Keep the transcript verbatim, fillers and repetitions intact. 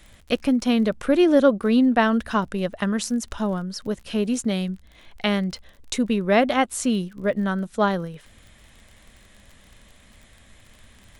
It contained a pretty little green-bound copy of Emerson's poems with Katie's name and "To be read at sea" written on the flyleaf.